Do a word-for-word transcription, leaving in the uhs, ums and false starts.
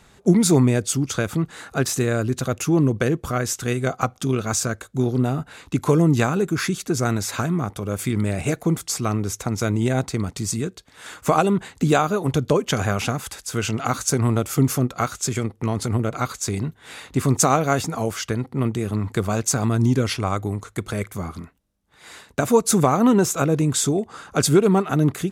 Umso mehr zutreffen, als der Literaturnobelpreisträger Abdul Razak Gurnah die koloniale Geschichte seines Heimat- oder vielmehr Herkunftslandes Tansania thematisiert, vor allem die Jahre unter deutscher Herrschaft zwischen achtzehnhundertfünfundachtzig und neunzehnhundertachtzehn, die von zahlreichen Aufständen und deren gewaltsamer Niederschlagung geprägt waren. Davor zu warnen ist allerdings so, als würde man einen Krieg